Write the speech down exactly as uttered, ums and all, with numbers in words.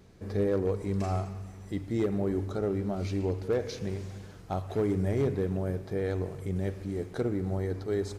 Telo ima i pije moju krv, ima život večni, a koji ne jede moje telo i ne pije krvi moje, to jest